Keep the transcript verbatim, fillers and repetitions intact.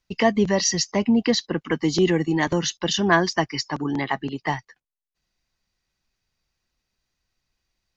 aplicat diverses tècniques per protegir ordinadors personals d'aquesta vulnerabilitat.